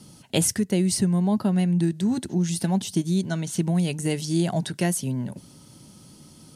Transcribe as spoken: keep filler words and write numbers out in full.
Est-ce que tu as eu ce moment quand même de doute où justement tu t'es dit non mais c'est bon, il y a Xavier, en tout cas c'est une...